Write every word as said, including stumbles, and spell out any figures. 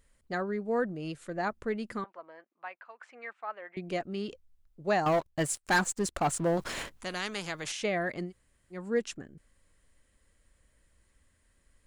Now reward me for that pretty compliment by coaxing your father to get me well as fast as possible, that I may have a share in the of Richmond.